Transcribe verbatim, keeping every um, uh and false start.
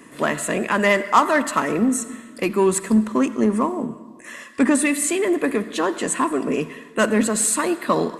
blessing, and then other times it goes completely wrong. Because we've seen in the book of Judges, haven't we, that there's a cycle